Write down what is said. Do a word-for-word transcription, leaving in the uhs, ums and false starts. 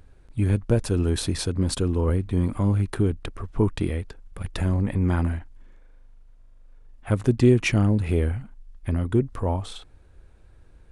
"You had better, Lucy," said Mister Lorry, doing all he could to propitiate by tone and manner. "Have the dear child here, in our good Pross?"